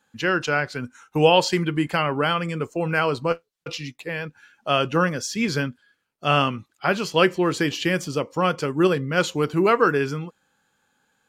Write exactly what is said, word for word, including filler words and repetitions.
Jarrett Jackson, who all seem to be kind of rounding into form now as much as you can uh, during a season. Um, I just like Florida State's chances up front to really mess with whoever it is. And